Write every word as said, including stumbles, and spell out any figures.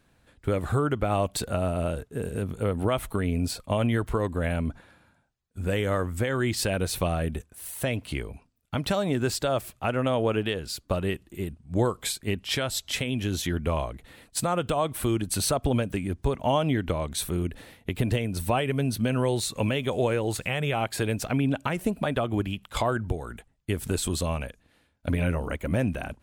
to have heard about uh, uh, Rough Greens on your program. They are very satisfied. Thank you. I'm telling you this stuff, I don't know what it is, but it, it works. It just changes your dog. It's not a dog food. It's a supplement that you put on your dog's food. It contains vitamins, minerals, omega oils, antioxidants. I mean, I think my dog would eat cardboard if this was on it. I mean, I don't recommend that,